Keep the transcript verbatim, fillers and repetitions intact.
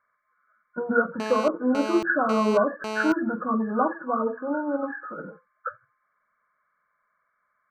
In the episode, little Charlotte Lost, Truth becomes lost while swimming in a stream.